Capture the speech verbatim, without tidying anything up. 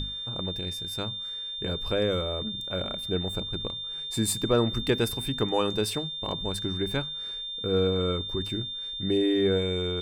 à m'intéresser à ça. Et après, euh, à, à finalement faire prépa. C'est, c'était pas non plus catastrophique comme orientation par rapport à ce que je voulais faire, euh, quoique. Mais, euh,